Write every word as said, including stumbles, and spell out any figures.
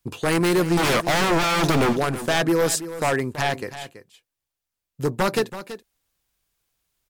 Playmate of the Year, all rolled into one fabulous farting package. The bucket